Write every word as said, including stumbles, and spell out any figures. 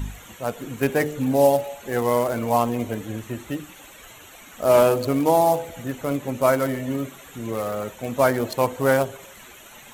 that detects more error and warnings than G C C. Uh, the more different compiler you use to uh, compile your software,